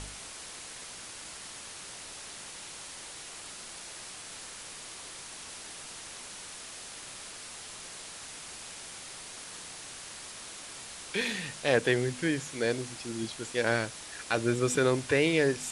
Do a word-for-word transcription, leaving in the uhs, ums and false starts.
É, tem muito isso, né? No sentido de, tipo assim, ah, às vezes você não tem as